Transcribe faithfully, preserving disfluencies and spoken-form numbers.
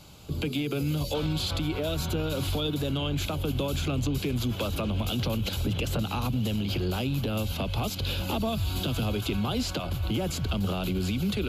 begeben und die erste Folge der neuen Staffel Deutschland sucht den Superstar nochmal anschauen. Habe ich gestern Abend nämlich leider verpasst, aber dafür habe ich den Meister jetzt am Radio sieben Telefon.